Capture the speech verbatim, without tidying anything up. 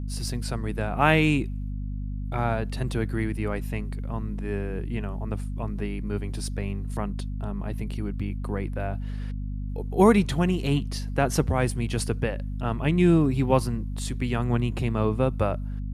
succinct summary there. I uh, tend to agree with you. I think on the you know on the on the moving to Spain front, um, I think he would be great there. Already twenty-eight. That surprised me just a bit. Um, I knew he wasn't super young when he came over, but